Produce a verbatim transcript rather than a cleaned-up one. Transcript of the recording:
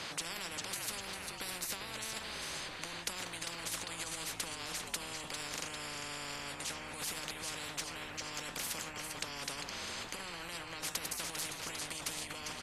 genere. Posso pensare, buttarmi da uno scoglio molto alto per, diciamo così, arrivare giù nel mare per fare una nuotata, però non era un'altezza così proibitiva.